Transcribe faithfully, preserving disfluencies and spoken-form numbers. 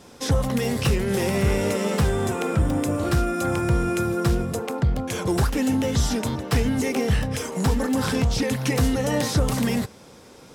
Çok mümkün mü? وقت اللي نعيشو بين دقة وعمر ما خيت شاركنا. çok mümkün